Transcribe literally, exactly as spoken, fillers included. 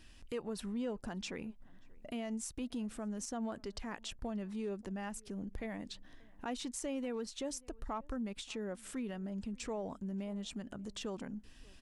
It was real country. And speaking from the somewhat detached point of view of the masculine parent, I should say there was just the proper mixture of freedom and control in the management of the children.